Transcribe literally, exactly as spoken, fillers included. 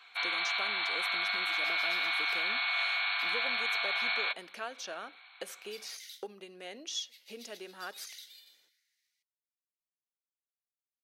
der ganz spannend ist, da muss man sich aber reinentwickeln. Worum geht es bei People and Culture? Es geht um den Mensch hinter dem Hartz